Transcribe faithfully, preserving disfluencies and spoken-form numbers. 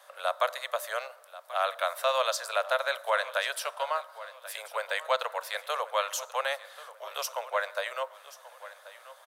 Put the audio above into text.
La participación ha alcanzado a las seis de la tarde el cuarenta y ocho coma cincuenta y cuatro por ciento, lo cual supone un dos coma cuarenta y uno